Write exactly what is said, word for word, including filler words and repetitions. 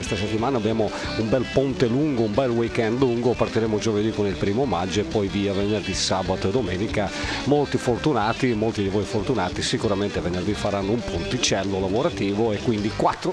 Questa settimana abbiamo un bel ponte lungo, un bel weekend lungo, partiremo giovedì con il primo maggio e poi via venerdì, sabato e domenica. Molti fortunati, molti di voi fortunati sicuramente venerdì faranno un ponticello lavorativo e quindi quattro